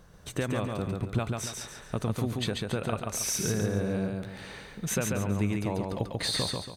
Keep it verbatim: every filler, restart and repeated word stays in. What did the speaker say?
riktiga möten på plats, att de fortsätter att eh, sända dem digitalt också.